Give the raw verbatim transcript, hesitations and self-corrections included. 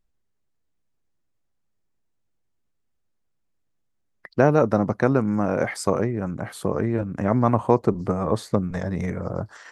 لا لا، ده انا بتكلم احصائيا احصائيا يا عم، انا خاطب اصلا يعني.